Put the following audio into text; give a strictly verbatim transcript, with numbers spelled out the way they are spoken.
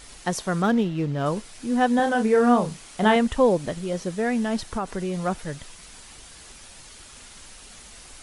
As for money, you know, you have none of your own, and I am told that he has a very nice property in Rufford.